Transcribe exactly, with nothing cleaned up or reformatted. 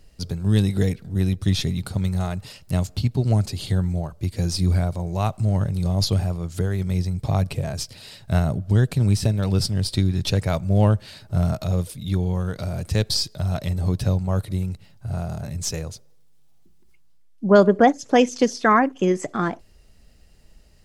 It's been really great. Really appreciate you coming on. Now, if people want to hear more, because you have a lot more and you also have a very amazing podcast, uh, where can we send our listeners to to check out more uh, of your uh, tips uh, in hotel marketing uh, and sales? Well, the best place to start is uh,